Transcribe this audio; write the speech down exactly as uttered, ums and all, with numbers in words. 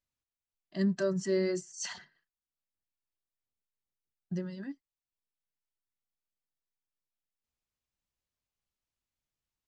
Entonces, dime, dime.